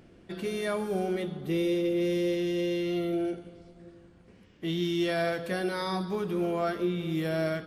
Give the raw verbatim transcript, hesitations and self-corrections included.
مالك يوم الدين. إياك نعبد وإياك